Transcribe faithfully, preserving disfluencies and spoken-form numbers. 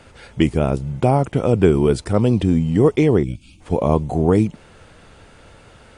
because Doctor Adu is coming to your area for a great